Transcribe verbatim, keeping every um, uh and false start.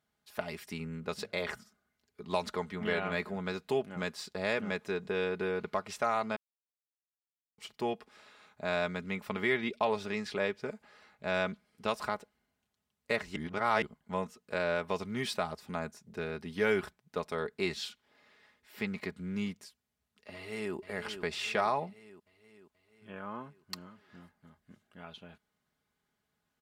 vijftien, dat ze echt landskampioen werden. Ja. Mee konden met de top, ja. met, hè, ja. met de, de, de, de Pakistanen op zijn top. Uh, met Mink van der Weerde die alles erin sleepte. Uh, dat gaat echt je draaien. Want uh, wat er nu staat vanuit de, de jeugd dat er is, vind ik het niet heel erg speciaal. Ja, ja, ja, ja. ja zo